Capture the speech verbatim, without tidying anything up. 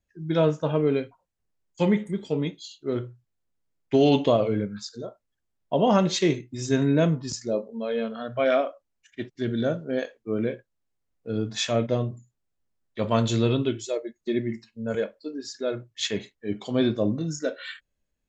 Biraz daha böyle komik mi komik. Böyle Doğu da öyle mesela. Ama hani şey izlenilen diziler bunlar yani hani bayağı tüketilebilen ve böyle e, dışarıdan yabancıların da güzel bir geri bildirimler yaptığı diziler şey e, komedi dalında diziler.